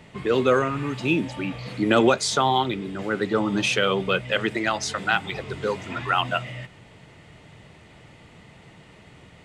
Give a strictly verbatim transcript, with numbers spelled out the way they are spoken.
build our own routines. We, you know what song and you know where they go in the show, but everything else from that we had to build from the ground up.